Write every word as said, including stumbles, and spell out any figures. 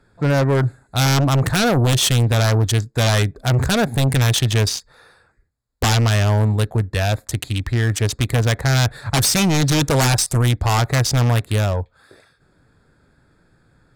Edward? Um, I'm kind of wishing that I would just that I I'm kind of thinking I should just buy my own Liquid Death to keep here, just because I kind of I've seen you do it the last three podcasts, and I'm like, yo,